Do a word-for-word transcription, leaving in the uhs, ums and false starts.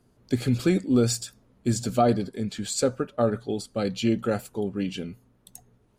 The complete list is divided into separate articles by geographical region.